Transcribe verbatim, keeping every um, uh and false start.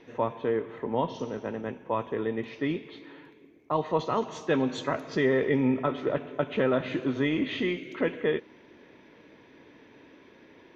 Forte frumos un eveniment forte liniștit. Au fost alți demonstrații în același zi și cred că